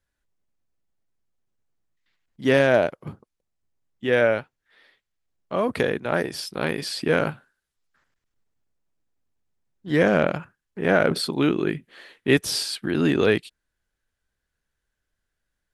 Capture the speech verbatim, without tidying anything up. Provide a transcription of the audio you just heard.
Yeah. Yeah. Okay, nice, nice. Yeah. Yeah. Yeah, absolutely. It's really like